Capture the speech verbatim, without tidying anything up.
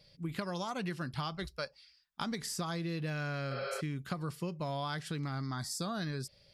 we cover a lot of different topics, but I'm excited uh, to cover football. Actually, my, my son is